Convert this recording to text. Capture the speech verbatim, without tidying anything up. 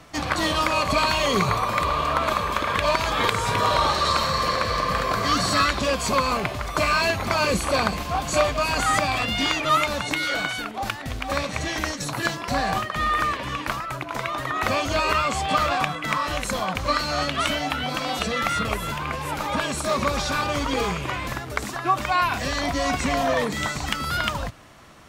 Die Nummer drei. Und ich sag jetzt mal, der Altmeister Sebastian, die Nummer vier. Der Felix Blinke. Der Janos Koller. Also, Wahnsinn, Wahnsinn. Christopher Scharigi. Super! E G T